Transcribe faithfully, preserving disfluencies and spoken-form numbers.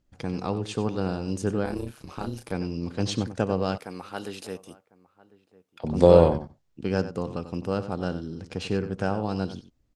كان اول شغل انزله يعني في محل، كان ما كانش مكتبة بقى، كان محل جيلاتي. كنت واقف، الله. بجد والله كنت واقف على الكاشير بتاعه، وانا